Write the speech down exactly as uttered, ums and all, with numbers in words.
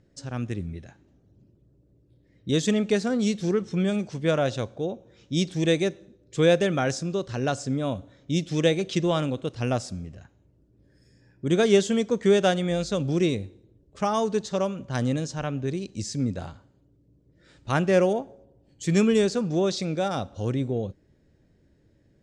사람들입니다. 예수님께서는 이 둘을 분명히 구별하셨고 이 둘에게 줘야 될 말씀도 달랐으며 이 둘에게 기도하는 것도 달랐습니다. 우리가 예수 믿고 교회 다니면서 무리, 크라우드처럼 다니는 사람들이 있습니다. 반대로 주님을 위해서 무엇인가 버리고